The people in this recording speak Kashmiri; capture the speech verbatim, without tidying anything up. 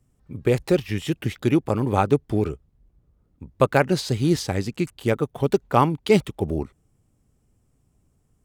بہتر چھ ز تہۍ کٔرِو پنن وعدٕ پوٗرٕ۔ بہٕ کرٕ نہٕ صحیح سائزٕ کہ کیکہٕ کھوتہٕ کم کینٛہہ تہ قبول۔